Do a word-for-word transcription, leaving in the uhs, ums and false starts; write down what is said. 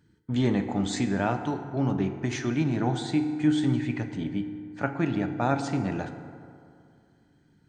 Viene considerato uno dei pesciolini rossi più significativi fra quelli apparsi nella